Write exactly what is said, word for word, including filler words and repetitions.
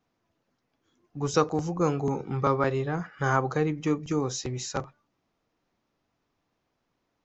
gusa kuvuga ngo mbabarira ntabwo aribyo byose bisaba